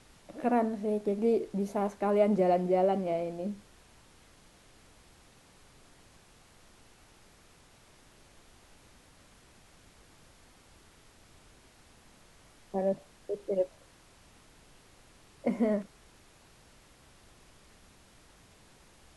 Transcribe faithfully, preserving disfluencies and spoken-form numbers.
Keren sih, jadi bisa sekalian jalan-jalan ya ini. Harus titip.